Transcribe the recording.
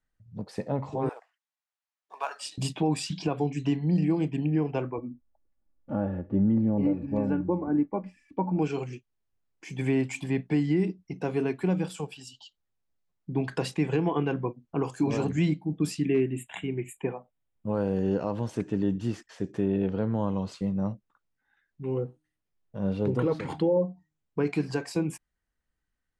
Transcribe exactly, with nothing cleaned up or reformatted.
Donc c'est Ouais. incroyable. Bah, dis- dis-toi aussi qu'il a vendu des millions et des millions d'albums. Ouais, des millions Et les d'albums. albums à l'époque, c'est pas comme aujourd'hui. Tu devais, tu devais payer et tu n'avais que la version physique. Donc, tu achetais vraiment un album. Alors Ouais. qu'aujourd'hui, ils comptent aussi les, les streams, et cetera. Ouais, avant c'était les disques, c'était vraiment à l'ancienne, hein. Ouais. Euh, Donc j'adore là, ça. pour toi, Michael Jackson,